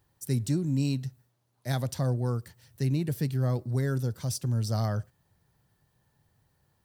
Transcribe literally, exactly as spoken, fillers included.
They do need avatar work. They need to figure out where their customers are.